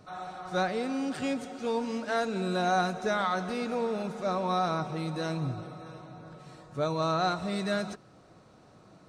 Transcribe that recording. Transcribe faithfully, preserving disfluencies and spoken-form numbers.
فإن خفتم ألا تعدلوا فواحدة فواحدة